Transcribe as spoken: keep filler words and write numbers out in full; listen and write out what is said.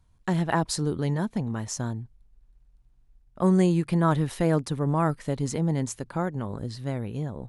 "I have absolutely nothing, my son. Only you cannot have failed to remark that His Eminence the Cardinal is very ill."